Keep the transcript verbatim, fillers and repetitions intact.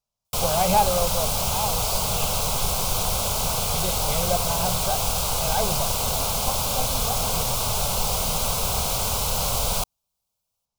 where I had her over at the house, we, just, we ended up not having sex. And I was like, what the fuck did I do wrong?